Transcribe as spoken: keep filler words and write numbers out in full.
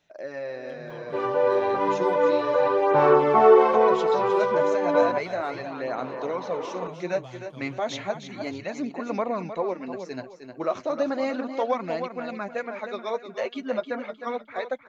آه، شوفي الشخصيات الشغلات نفسها بقى بعيدا عن ال- عن الدراسه والشغل وكده، ما ينفعش حد يعني، لازم كل مره نطور من نفسنا، والاخطاء دايما هي اللي بتطورنا. يعني كل ما هتعمل حاجه غلط، انت اكيد لما بتعمل حاجه غلط في حياتك